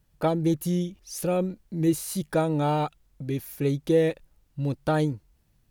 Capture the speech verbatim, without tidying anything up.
Kambeti sram mesikanga befleike motaiŋ.